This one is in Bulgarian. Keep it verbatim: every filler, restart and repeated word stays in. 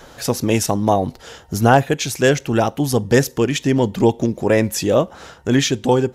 с Mason Mount. Знаеха, че следващото лято за без пари ще има друга конкуренция. Нали, ще дойде